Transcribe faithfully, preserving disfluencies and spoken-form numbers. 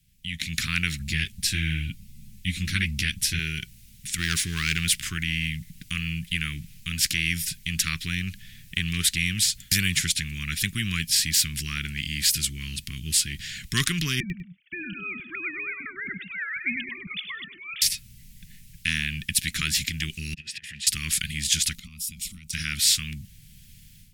you can kind of get to you can kind of get to three or four items pretty un, you know unscathed in top lane in most games. It's an interesting one. I think we might see some Vlad in the East as well, but we'll see. Broken Blade and it's because he can do all this different stuff and he's just a constant threat to have some